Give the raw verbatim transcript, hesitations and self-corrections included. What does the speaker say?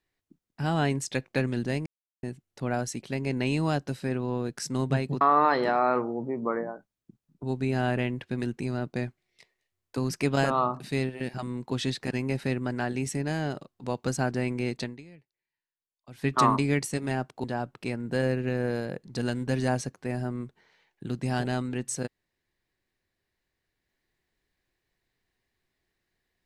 हाँ वहाँ इंस्ट्रक्टर मिल जाएंगे, थोड़ा सीख लेंगे। नहीं हुआ तो फिर वो एक स्नो बाइक हाँ होती है, यार वो भी बढ़िया। वो भी यहाँ रेंट पे मिलती है वहाँ पे। तो उसके अच्छा। बाद फिर हम कोशिश करेंगे, फिर मनाली से ना वापस आ जाएंगे चंडीगढ़। और फिर हाँ चंडीगढ़ से मैं आपको पंजाब के अंदर अ, जलंधर जा सकते हैं हम, लुधियाना, अमृतसर।